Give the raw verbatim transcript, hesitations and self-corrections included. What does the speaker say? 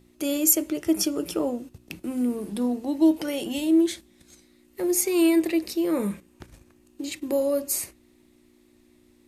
ter esse aplicativo aqui, ó, no, do Google Play Games. Aí você entra aqui, ó, de bots.